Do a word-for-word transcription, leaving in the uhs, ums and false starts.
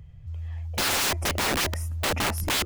In order to address the